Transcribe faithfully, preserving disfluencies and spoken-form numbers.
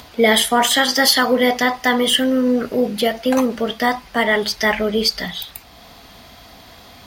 Les forces de seguretat també són un objectiu important per als terroristes.